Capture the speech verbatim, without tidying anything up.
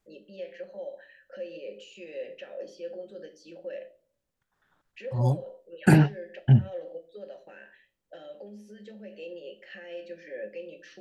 你毕业之后可以去找一些工作的机会。之后你要是找到了工作的话，呃，公司就会给你开，就是给你出。